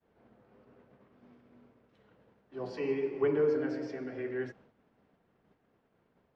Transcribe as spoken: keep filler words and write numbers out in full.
You'll see windows and S C C M behaviors.